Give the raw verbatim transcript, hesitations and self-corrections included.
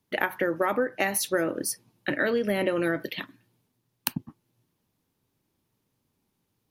after Robert S. Rose, an early landowner of the town.